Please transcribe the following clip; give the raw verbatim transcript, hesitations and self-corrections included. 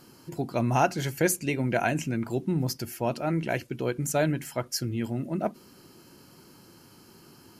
Die programmatische Festlegung der einzelnen Gruppen musste fortan gleichbedeutend sein mit Fraktionierung und Ab